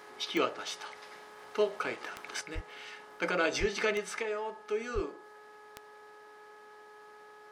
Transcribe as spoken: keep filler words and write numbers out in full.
引き渡したと書いてあるんですね。だから十字架につけようという